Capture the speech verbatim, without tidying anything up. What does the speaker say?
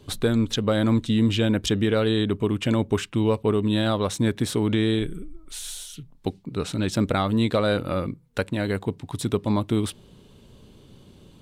Hostem třeba jenom tím, že nepřebírali doporučenou poštu a podobně a vlastně ty soudy, zase nejsem právník, ale tak nějak jako pokud si to pamatuju,